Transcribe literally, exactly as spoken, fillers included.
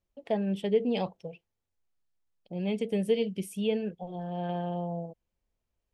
كان شددني اكتر ان انت تنزلي البسين. آه